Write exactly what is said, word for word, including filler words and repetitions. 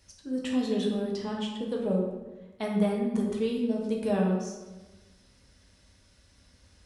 So the treasures were attached to the rope, and then the three lovely girls